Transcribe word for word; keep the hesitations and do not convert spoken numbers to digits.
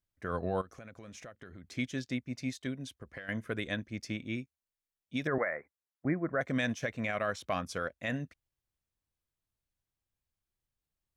or clinical instructor who teaches D P T students preparing for the N P T E? Either way, we would recommend checking out our sponsor, N P T E.